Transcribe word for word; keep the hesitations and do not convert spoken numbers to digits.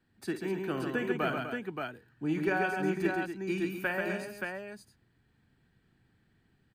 to income. Think about it. Think about it. When you guys need to eat fast, fast.